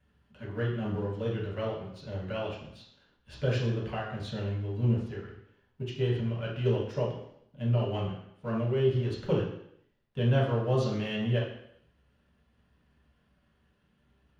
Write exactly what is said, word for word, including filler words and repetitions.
a great number of later developments and embellishments, especially the part concerning the lunar theory, which gave him a deal of trouble, and no wonder, for in the way he has put it, there never was a man yet